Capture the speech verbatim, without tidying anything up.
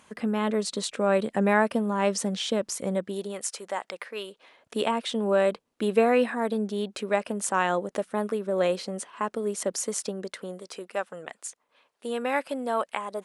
The commanders destroyed American lives and ships in obedience to that decree, the action would be very hard indeed to reconcile with the friendly relations happily subsisting between the two governments. The American note added